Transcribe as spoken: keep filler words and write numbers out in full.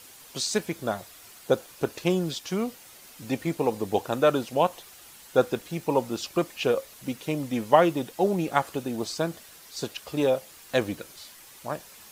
specific now that pertains to the people of the book, and that is what? That the people of the scripture became divided only after they were sent such clear evidence, right?